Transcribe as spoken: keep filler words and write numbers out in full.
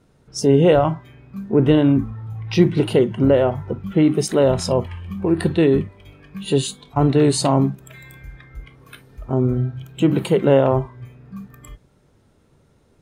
See here, we didn't duplicate the layer, the previous layer, so what we could do is just undo some, um, duplicate layer,